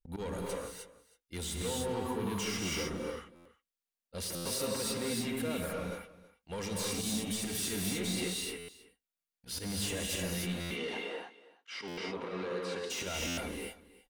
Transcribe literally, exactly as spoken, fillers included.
Город. Из дома выходит Шугар. Остался последний кадр. Может, снимемся все вместе? Замечательная идея. Шугар направляется к Чарли.